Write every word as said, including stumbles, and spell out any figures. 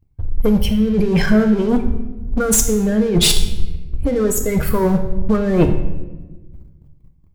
And community harmony must be managed in a respectful way.